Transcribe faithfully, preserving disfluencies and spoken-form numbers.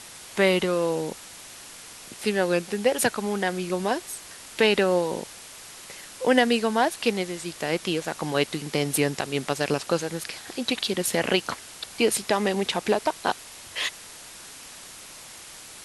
pero si me hago entender, o sea, como un amigo más, pero un amigo más que necesita de ti, o sea, como de tu intención también para hacer las cosas. No es que, ay, yo quiero ser rico. Diosito, dame mucha plata. Ah,